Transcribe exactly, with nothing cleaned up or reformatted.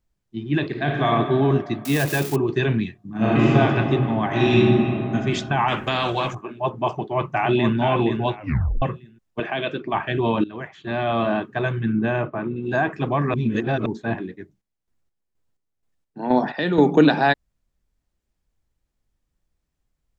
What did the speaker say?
يجي لك الاكل على طول، تديها تاكل وترمي، ما فيش بقى غسيل مواعين، ما فيش تعب بقى وقف في المطبخ وتقعد تعلي النار وتوطي النار والحاجه تطلع حلوه ولا وحشه، كلام من ده. فالاكل بره بجد وسهل كده. ما هو حلو وكل حاجة.